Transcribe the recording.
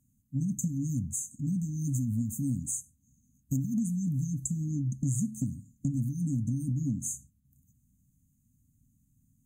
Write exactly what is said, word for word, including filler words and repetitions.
not to words, not the words of your friends. And that is what God told Ezekiel in the valley of dry bones.